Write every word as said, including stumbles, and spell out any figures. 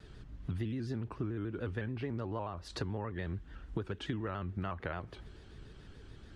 These include avenging the loss to Morgan with a two-round knockout.